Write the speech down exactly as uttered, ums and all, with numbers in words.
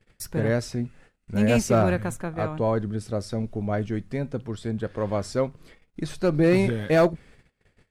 Esperando. Crescem. Ninguém Essa segura Cascavel. A atual administração com mais de oitenta por cento de aprovação. Isso também é, é algo